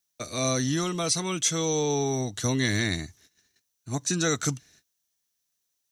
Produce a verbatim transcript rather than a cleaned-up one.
어, 이월 말 삼월 초경에 확진자가 급